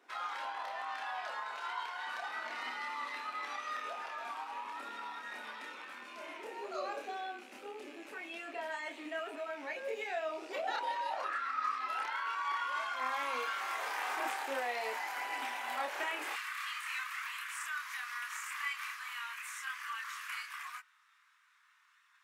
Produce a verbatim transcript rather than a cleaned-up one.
Awesome! This is for you guys. You know it's going right to you. Great. That's great. Our thanks. So generous. Thank you, Leon, so much. I mean,